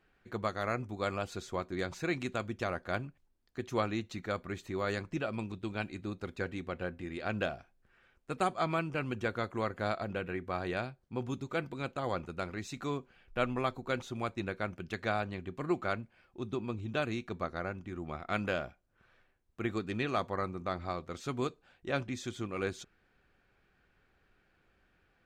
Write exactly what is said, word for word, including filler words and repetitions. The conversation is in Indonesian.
Kebakaran bukanlah sesuatu yang sering kita bicarakan, kecuali jika peristiwa yang tidak menguntungkan itu terjadi pada diri Anda. Tetap aman dan menjaga keluarga Anda dari bahaya membutuhkan pengetahuan tentang risiko dan melakukan semua tindakan pencegahan yang diperlukan untuk menghindari kebakaran di rumah Anda. Berikut ini laporan tentang hal tersebut yang disusun oleh